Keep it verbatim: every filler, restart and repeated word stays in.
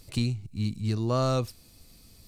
You, you love